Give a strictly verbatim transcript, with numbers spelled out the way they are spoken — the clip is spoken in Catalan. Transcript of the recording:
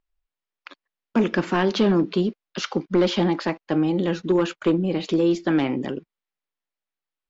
Pel que fa al genotip, es compleixen exactament les dues primeres lleis de Mendel.